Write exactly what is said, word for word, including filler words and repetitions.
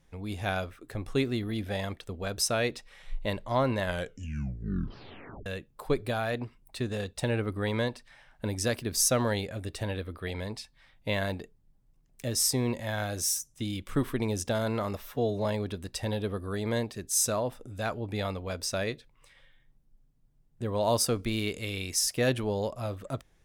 We have completely revamped the website, and on that, a quick guide to the tentative agreement, an executive summary of the tentative agreement, and as soon as the proofreading is done on the full language of the tentative agreement itself, that will be on the website. There will also be a schedule of up